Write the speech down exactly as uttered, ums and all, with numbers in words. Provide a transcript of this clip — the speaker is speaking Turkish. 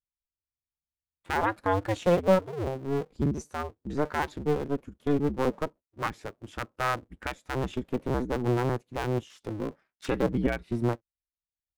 Ferhat kanka şey gördün mü? Bu Hindistan bize karşı böyle Türkiye'ye bir boykot başlatmış. Hatta birkaç tane şirketimiz de bundan etkilenmiş işte bu. Şeyde bir yer hizmet